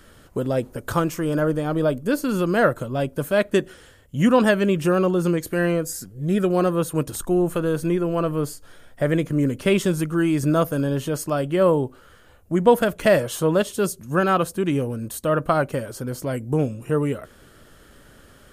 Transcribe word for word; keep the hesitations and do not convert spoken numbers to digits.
with like the country and everything. I'll be like, this is America. Like the fact that you don't have any journalism experience. Neither one of us went to school for this. Neither one of us have any communications degrees, nothing. And it's just like, yo, we both have cash. So let's just rent out a studio and start a podcast. And it's like, boom, here we are.